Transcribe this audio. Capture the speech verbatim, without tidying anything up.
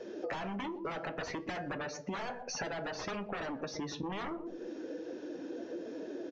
En canvi, la capacitat de bestiar serà de cent quaranta-sis mil